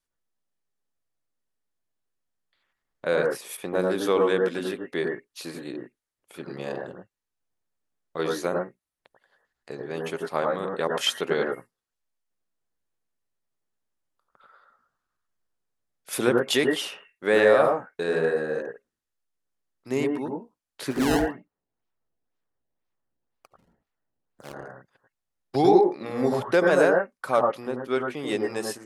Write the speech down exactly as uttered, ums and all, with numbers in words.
Evet, finali zorlayabilecek bir çizgi film yani. O yüzden Adventure Time'ı yapıştırıyorum. Flapjack veya ee, ne bu? Trio. Bu muhtemelen Cartoon Network'ün yeni nesil